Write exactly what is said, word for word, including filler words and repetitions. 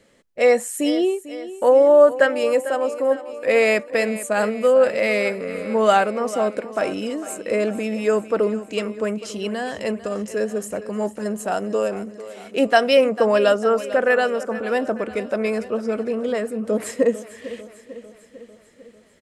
Eh, sí, o también estamos como eh, pensando en mudarnos a otro país. Él vivió por un tiempo en China, entonces está como pensando en... Y también como las dos carreras nos complementan, porque él también es profesor de inglés, entonces